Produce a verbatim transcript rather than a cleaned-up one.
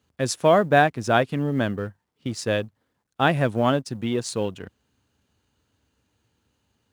As far back as I can remember, he said, I have wanted to be a soldier.